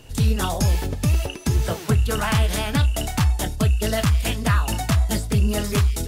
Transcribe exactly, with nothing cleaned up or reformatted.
You know, so put your right hand up and put your left hand down and spin your lips